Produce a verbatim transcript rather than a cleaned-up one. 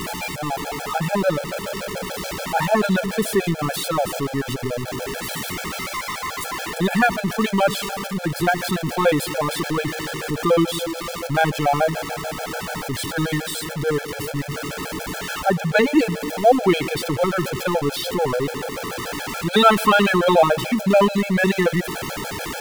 I had an epiphany myself four years ago. And it happened pretty much in the exact same place, possibly, with those magi experience their epiphany. I debated all week as to whether to tell this story, and then I finally realized, you've known me, many of you,